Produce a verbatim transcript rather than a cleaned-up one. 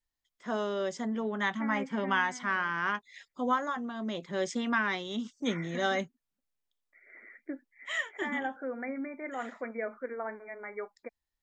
เธอฉันรู้นะทำใช่ไมเธอใช่มาช้าเพราะว่าลอนเมอร์เมดเธอใช่ไหมอย่างนี้เลย ใช่แล้วคือไม่ไม่ได้รอนคนเดียวคือรอนกันมายกแก๊ง